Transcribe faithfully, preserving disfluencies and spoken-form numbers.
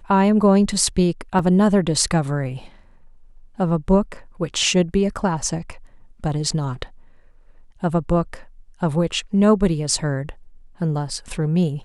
I am going to speak of another discovery, of a book which should be a classic, but is not, of a book of which nobody has heard, unless through me.